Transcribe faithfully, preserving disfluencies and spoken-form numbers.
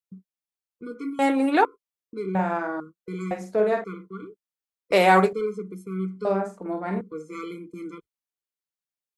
no tenía el hilo de la, de la historia tal cual. Eh, ahorita les empecé a ver todas como van y pues ya le entiendo